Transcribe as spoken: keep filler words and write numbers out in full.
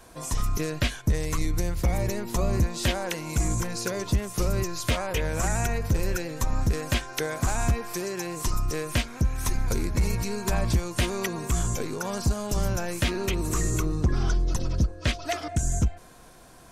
Yeah, and you've been fighting for your shot, and you've been searching for your spot. Girl, I feel it, yeah, girl, I feel it, yeah. Oh, you think you got your groove, or you want someone like you?